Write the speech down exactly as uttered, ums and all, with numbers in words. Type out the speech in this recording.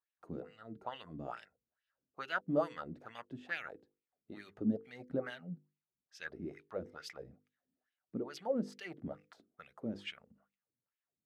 Quinn and Columbine. Will that moment come up to share it? You permit me, Clement? Said he breathlessly. But it was more a statement than a question.